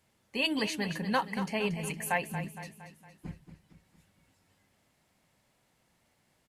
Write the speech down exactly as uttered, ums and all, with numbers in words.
The Englishman could not contain his excitement.